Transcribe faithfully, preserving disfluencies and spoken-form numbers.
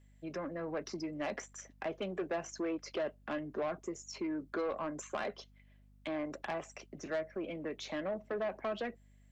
you don't know what to do next, I think the best way to get unblocked is to go on Slack and ask directly in the channel for that project.